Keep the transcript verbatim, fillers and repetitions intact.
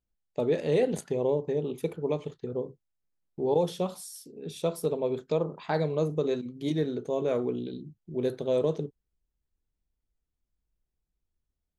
طب هي هي الاختيارات، هي الفكرة كلها في الاختيارات. وهو الشخص الشخص لما بيختار حاجة مناسبة للجيل اللي طالع وال... وللتغيرات اللي...